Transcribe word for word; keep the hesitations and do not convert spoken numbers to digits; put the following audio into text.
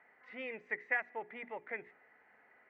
Team successful people can